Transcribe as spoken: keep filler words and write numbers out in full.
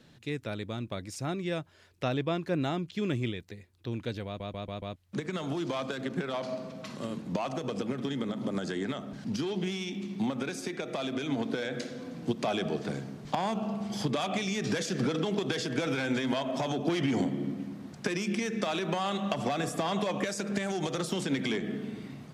कि तालिबान पाकिस्तान या तालिबान का नाम क्यों नहीं लेते, तो उनका जवाब आप, आप, आप, आप। लेकिन अब वही बात है कि फिर आप बात का बदलगढ़ तो नहीं बनना, बनना चाहिए ना। जो भी मदरसे का तालिब इल्म होता है वो तालिब होता है। आप खुदा के लिए दहशतगर्दों को दहशतगर्द रहने दें, वहां वो कोई भी हो। तरीके तालिबान अफगानिस्तान तो आप कह सकते हैं वो मदरसों से निकले,